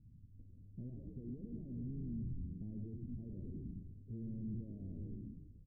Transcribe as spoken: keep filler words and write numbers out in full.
Yeah, so what do I mean by this title? And uh,